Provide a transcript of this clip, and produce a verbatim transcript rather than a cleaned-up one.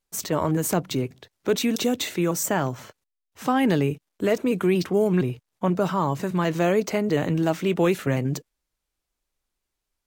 on the subject, but you'll judge for yourself. Finally, let me greet warmly, on behalf of my very tender and lovely boyfriend,